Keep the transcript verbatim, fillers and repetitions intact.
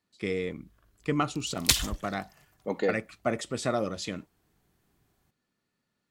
que, que más usamos, ¿no? Para, okay. para, para expresar adoración.